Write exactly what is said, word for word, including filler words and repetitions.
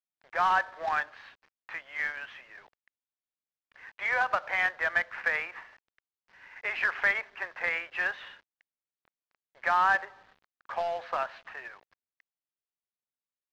God wants to use you. Do you have a pandemic faith? Is your faith contagious? God calls us to.